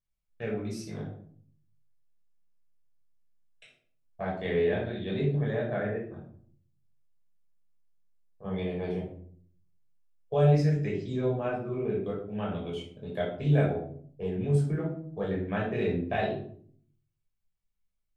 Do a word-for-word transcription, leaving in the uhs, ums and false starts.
Segurísimo. Para que veas, yo le dije que me lea a través de esta. No, mire, socio. ¿Cuál es el tejido más duro del cuerpo humano, socio? ¿El cartílago, el músculo o el esmalte dental?